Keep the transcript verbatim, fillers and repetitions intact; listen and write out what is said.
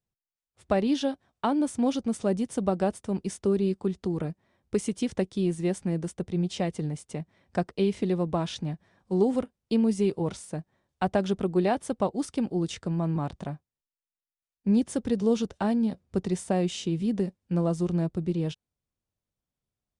В Париже Анна сможет насладиться богатством истории и культуры, посетив такие известные достопримечательности, как Эйфелева башня, Лувр и музей Орсе, а также прогуляться по узким улочкам Монмартра. Ницца предложит Анне потрясающие виды на Лазурное побережье.